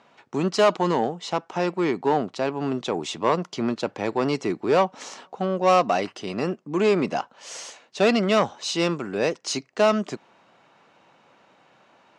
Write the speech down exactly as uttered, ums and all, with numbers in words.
문자 번호 샵팔구일공, 짧은 문자 오십 원, 긴 문자 백 원이 들고요. 콩과 마이케이는 무료입니다. 저희는요 씨엔블루의 직감 듣고